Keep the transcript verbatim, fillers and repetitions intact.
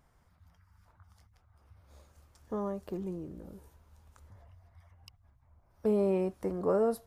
Ay, qué lindo. Eh, tengo dos